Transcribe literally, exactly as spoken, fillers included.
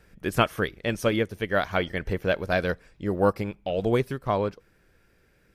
It's not free. And so you have to figure out how you're going to pay for that with either you're working all the way through college